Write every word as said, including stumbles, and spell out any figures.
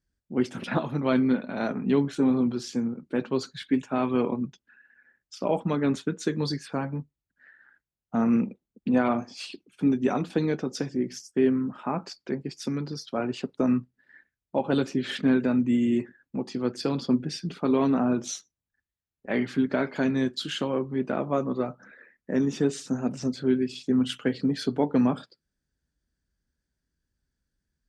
wo ich dann auch mit meinen ähm, Jungs immer so ein bisschen Bed Wars gespielt habe und es war auch mal ganz witzig, muss ich sagen. Ähm, ja, ich finde die Anfänge tatsächlich extrem hart, denke ich zumindest, weil ich habe dann auch relativ schnell dann die Motivation so ein bisschen verloren, als ja gefühlt gar keine Zuschauer irgendwie da waren oder ähnliches. Dann hat es natürlich dementsprechend nicht so Bock gemacht.